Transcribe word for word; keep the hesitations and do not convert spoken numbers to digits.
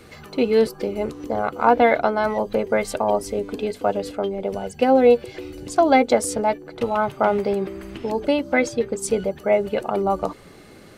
to use the uh, other online wallpapers. Also, you could use photos from your device gallery. So let's just select one from the wallpapers. You could see the preview on logo.